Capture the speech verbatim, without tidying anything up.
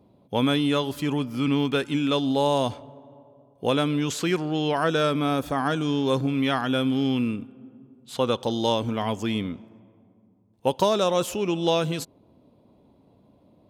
ومن يغفر الذنوب إلا الله ولم يصروا على ما فعلوا وهم يعلمون. صدق الله العظيم. وقال رسول الله